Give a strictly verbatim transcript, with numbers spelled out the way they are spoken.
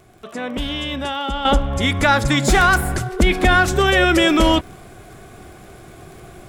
Камина, и каждый час, и каждую минуту.